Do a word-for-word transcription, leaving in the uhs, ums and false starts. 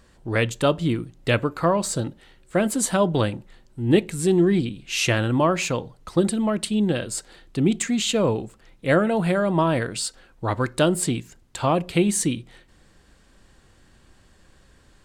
Reg W., Deborah Carlson, Francis Helbling, Nick Zinri, Shannon Marshall, Clinton Martinez, Dimitri Shove, Aaron O'Hara Myers, Robert Dunseith, Todd Casey,